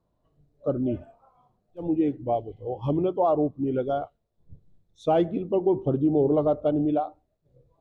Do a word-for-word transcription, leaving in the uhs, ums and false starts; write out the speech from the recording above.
करनी है। जब मुझे एक बात बताओ, हमने तो आरोप नहीं लगाया, साइकिल पर कोई फर्जी मोहर लगाता नहीं मिला,